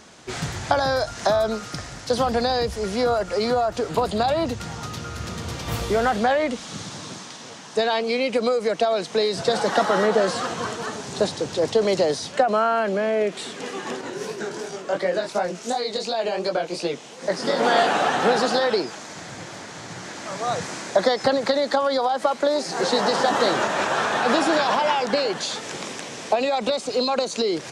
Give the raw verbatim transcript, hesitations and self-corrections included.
Hello, um, just want to know if, if you are, you are both married? You're not married? Then I, you need to move your towels, please. Just a couple of meters. Just uh, two meters. Come on, mate. Okay, that's fine. No, you just lie down and go back to sleep. Excuse me, who's this lady? My wife. Okay, can, can you cover your wife up, please? She's distracting. This is a halal beach, and you are dressed immodestly.